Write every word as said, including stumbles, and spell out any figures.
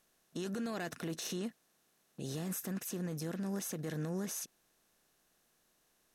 «Игнор отключи!» Я инстинктивно дернулась, обернулась